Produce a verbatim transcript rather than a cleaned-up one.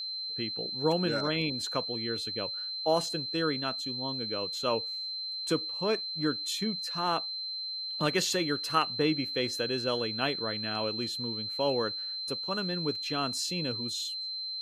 people. Roman yeah. Reigns a couple years ago. Austin Theory not too long ago. So to put your two top, I guess say your top babyface that is L A Knight right now, at least moving forward, to put him in with John Cena, who's